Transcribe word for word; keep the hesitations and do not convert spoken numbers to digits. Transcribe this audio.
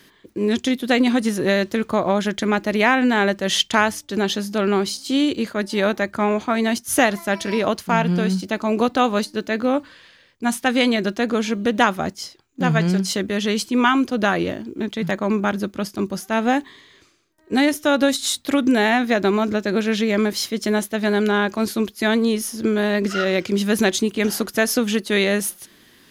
Czyli tutaj nie chodzi tylko o rzeczy materialne, ale też czas czy nasze zdolności i chodzi o taką hojność serca, czyli otwartość mhm. i taką gotowość do tego, nastawienie do tego, żeby dawać. Dawać mhm. od siebie, że jeśli mam, to daję. Czyli taką bardzo prostą postawę. No jest to dość trudne, wiadomo, dlatego że żyjemy w świecie nastawionym na konsumpcjonizm, gdzie jakimś wyznacznikiem sukcesu w życiu jest